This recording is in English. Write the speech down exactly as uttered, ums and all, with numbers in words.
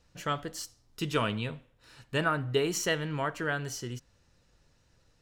trumpets to join you. Then on day seven, march around the city